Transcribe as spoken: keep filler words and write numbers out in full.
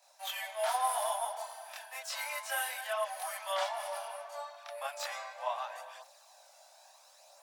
住我，你此際又回眸，問情懷。